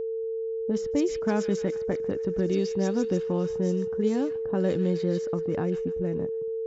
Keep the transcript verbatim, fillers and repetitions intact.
The spacecraft is expected to produce never-before-seen, clear, colored images of the icy planet.